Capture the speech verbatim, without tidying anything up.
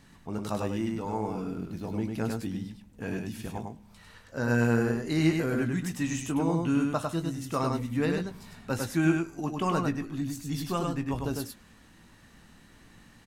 On a travaillé dans euh, désormais quinze pays euh, différents. Euh, et euh, le but était justement de partir des histoires individuelles, parce que autant la dé- l'histoire des déportations